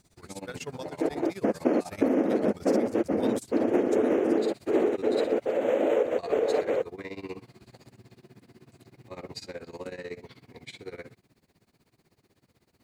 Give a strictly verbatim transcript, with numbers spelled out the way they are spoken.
for a special Mother's Day deal from Saint Deal, the season's most bottom side of the wing, bottom side of the leg. Make sure that